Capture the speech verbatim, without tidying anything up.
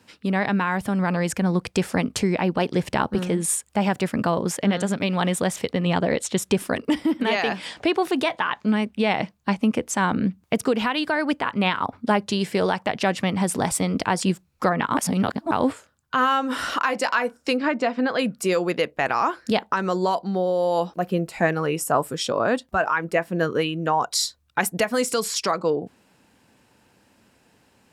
You know, a marathon runner is going to look different to a weightlifter because mm. they have different goals, and mm. it doesn't mean one is less fit than the other. It's just different. and yeah. I think people forget that. And I, yeah, I think it's um, it's good. How do you go with that now? Like, do you feel like that judgment has lessened as you've grown up? So you're not twelve? Um, I, d- I think I definitely deal with it better. Yeah. I'm a lot more like internally self-assured, but I'm definitely not, I definitely still struggle.